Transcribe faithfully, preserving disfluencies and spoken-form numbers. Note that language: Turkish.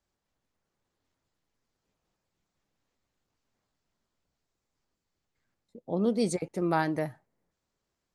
Onu diyecektim ben de.